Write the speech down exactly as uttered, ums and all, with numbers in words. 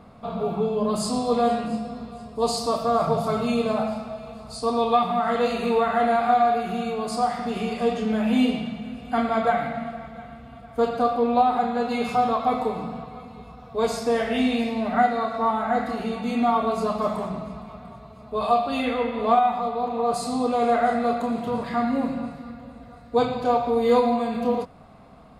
ربه رسولا واصطفاه خليلا صلى الله عليه وعلى آله وصحبه أجمعين. أما بعد، فاتقوا الله الذي خلقكم واستعينوا على طاعته بما رزقكم وأطيعوا الله والرسول لعلكم ترحمون واتقوا يوما ترحمون